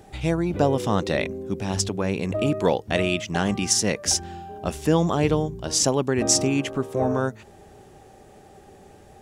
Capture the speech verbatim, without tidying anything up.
Harry Belafonte, who passed away in April at age ninety-six. A film idol, a celebrated stage performer,